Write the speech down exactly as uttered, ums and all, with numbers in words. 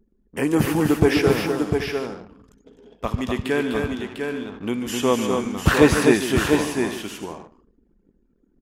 Il y a une foule de pécheurs, de pécheurs parmi lesquels, parmi lesquels nous nous sommes pressés, pressés ce soir.